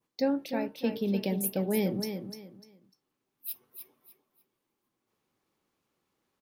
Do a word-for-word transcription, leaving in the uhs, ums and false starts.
Don't try kicking against the wind.